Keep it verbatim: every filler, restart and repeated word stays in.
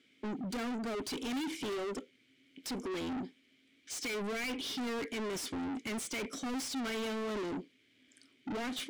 don't go to any field to glean. Stay right here in this one, and stay close to my young women. Watch